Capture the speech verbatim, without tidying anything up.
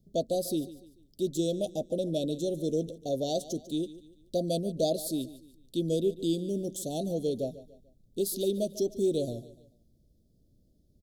ਪਤਾ ਸੀ ਕਿ ਜੇ ਮੈਂ ਆਪਣੇ ਮੈਨੇਜਰ ਵਿਰੁੱਧ ਆਵਾਜ਼ ਚੁੱਕੀ ਤਾਂ ਮੈਨੂੰ ਡਰ ਸੀ ਕਿ ਮੇਰੀ ਟੀਮ ਨੂੰ ਨੁਕਸਾਨ ਹੋਵੇਗਾ, ਇਸ ਲਈ ਮੈਂ ਚੁੱਪ ਹੀ ਰਿਹਾ।